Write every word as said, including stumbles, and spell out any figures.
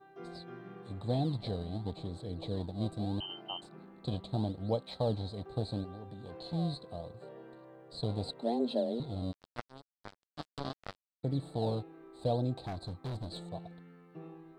A grand jury, which is a jury that meets in to determine what charges a person will be accused of. So this grand jury in thirty-four felony counts of business fraud.